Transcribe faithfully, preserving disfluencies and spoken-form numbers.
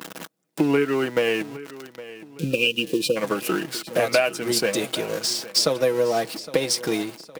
literally made ninety percent of her threes, and that's insane. Ridiculous. So they were like, basically,